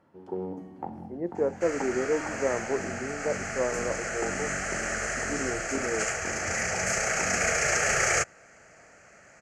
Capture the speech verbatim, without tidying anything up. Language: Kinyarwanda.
Inyito ya kabiri rero y'ijambo impinga isobanura umuntu ugiriye neza.